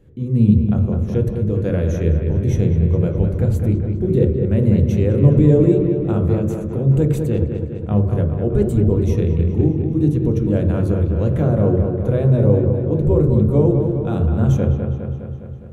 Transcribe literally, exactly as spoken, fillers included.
Iný ako všetky doterajšie bodyshamingové podcasty bude menej čierno-biely a viac v kontexte. A okrem obetí bodyshamingu budete počuť aj názory lekárov, trénerov, odborníkov a naše